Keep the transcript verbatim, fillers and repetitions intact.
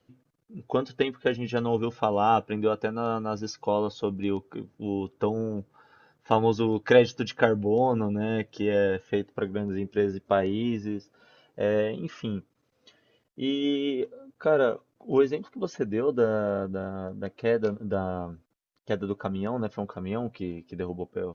Quanto tempo que a gente já não ouviu falar, aprendeu até na- nas escolas sobre o, o tão famoso crédito de carbono, né, que é feito para grandes empresas e países, é, enfim. E, cara, o exemplo que você deu da, da, da queda da queda do caminhão, né, foi um caminhão que, que derrubou pe-